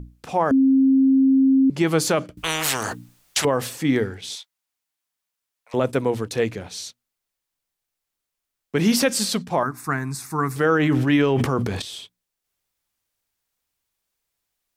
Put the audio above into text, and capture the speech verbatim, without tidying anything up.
part. Give us up over to our fears and let them overtake us. But he sets us apart, friends, for a very real purpose.